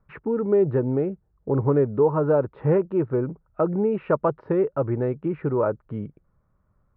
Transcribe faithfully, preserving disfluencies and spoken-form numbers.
भोजपुर में जन्मे, उन्होंने दो हज़ार छह की फिल्म अग्नि शपथ से अभिनय की शुरुआत की।